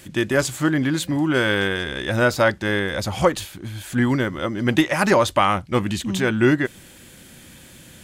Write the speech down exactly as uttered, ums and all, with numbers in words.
Det, det er selvfølgelig en lille smule, jeg havde sagt, altså højt flyvende, men det er det også bare, når vi diskuterer mm. lykke.